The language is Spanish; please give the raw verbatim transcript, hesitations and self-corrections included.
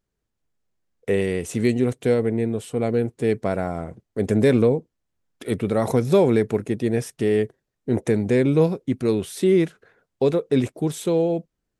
Eh, si bien yo lo estoy aprendiendo solamente para entenderlo, eh, tu trabajo es doble porque tienes que entenderlo y producir otro, el discurso